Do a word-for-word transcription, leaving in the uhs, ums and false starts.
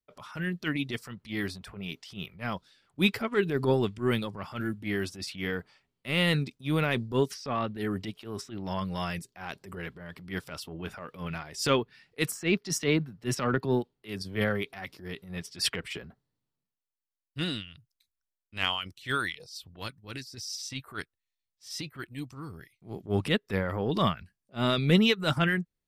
one hundred thirty different beers in twenty eighteen. Now, we covered their goal of brewing over one hundred beers this year, and you and I both saw their ridiculously long lines at the Great American Beer Festival with our own eyes. So it's safe to say that this article is very accurate in its description. Hmm. Now I'm curious. What what is this secret secret new brewery? We'll, we'll get there. Hold on. Uh, many of the one hundred